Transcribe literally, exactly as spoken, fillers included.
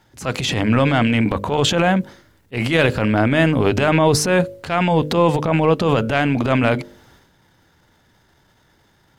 יצחקי שהם לא מאמנים בקור שלהם, הגיע לכאן מאמן, הוא יודע מה הוא עושה, כמה הוא טוב או כמה הוא לא טוב, עדיין מוקדם להגיד.